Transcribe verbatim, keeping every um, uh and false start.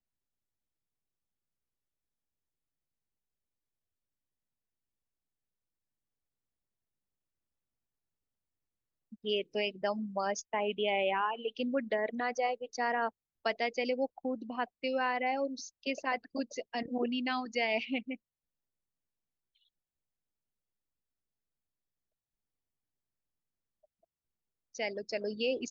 ये तो एकदम मस्त आइडिया है यार, लेकिन वो डर ना जाए बेचारा। पता चले वो खुद भागते हुए आ रहा है और उसके साथ कुछ अनहोनी ना हो जाए। चलो चलो, ये